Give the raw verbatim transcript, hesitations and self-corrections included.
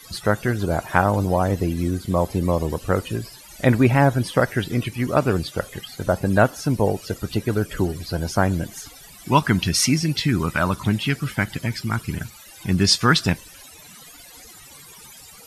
instructors about how and why they use multimodal approaches, and we have instructors interview other instructors about the nuts and bolts of particular tools and assignments. Welcome to Season two of Eloquentia Perfecta Ex Machina. In this first episode,